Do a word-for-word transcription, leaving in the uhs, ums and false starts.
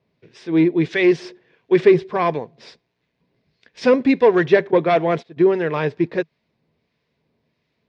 So we, we face we face problems. Some people reject what God wants to do in their lives because